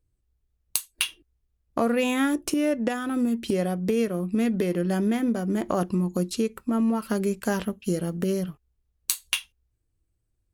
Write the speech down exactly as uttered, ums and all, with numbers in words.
Oringa tye dano me pyera abiro me bedo lamemba me ot moko cik ma mwakagi kato pyera abiro.